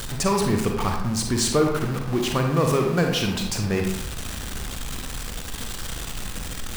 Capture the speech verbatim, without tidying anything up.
He tells me of the patterns bespoken which my mother mentioned to me.